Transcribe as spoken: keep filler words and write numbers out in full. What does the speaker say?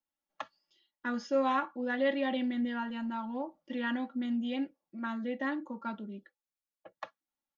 Auzoa udalerriaren mendebaldean dago, Trianoko mendien maldetan kokaturik.